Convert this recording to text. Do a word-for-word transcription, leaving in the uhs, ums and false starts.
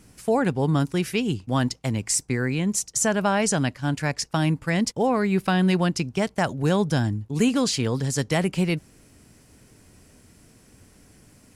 affordable monthly fee. Want an experienced set of eyes on a contract's fine print? Or you finally want to get that will done? Legal Shield has a dedicated